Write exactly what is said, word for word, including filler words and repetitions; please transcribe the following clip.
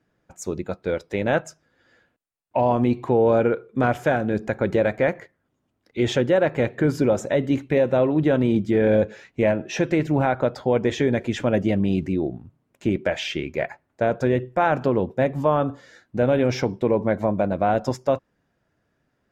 játszódik a történet, amikor már felnőttek a gyerekek, és a gyerekek közül az egyik például ugyanígy uh, ilyen sötét ruhákat hord, és őnek is van egy ilyen médium képessége. Tehát, hogy egy pár dolog megvan, de nagyon sok dolog meg van benne változtat.